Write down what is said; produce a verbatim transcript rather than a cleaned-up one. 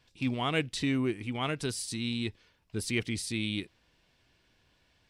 He wanted to he wanted to see the C F T C